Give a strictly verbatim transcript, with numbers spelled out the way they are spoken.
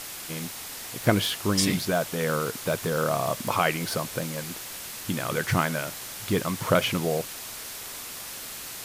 it kind of screams See. that they're that they're uh, hiding something, and you know they're trying to get impressionable